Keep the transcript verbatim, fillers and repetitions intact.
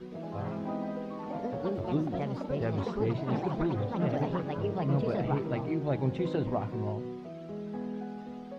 It's devastation. Devastation. It's the blues. Yeah. Like, like, like, no, but he, like, he, like when she says rock and roll.